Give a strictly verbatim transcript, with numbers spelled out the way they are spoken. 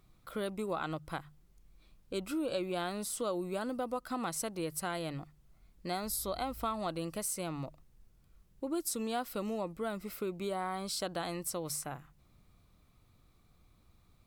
kakra bi wɔ anopa. Eduru awia nso a owia no bɛbɔ kama sɛde ɛtaayɛ no. Nanso ɛmfa ahoɔden kɛse mmɔ. Wobɛtumi afa mu wɔ bra mfifiri biara nhyɛ da ntew saa.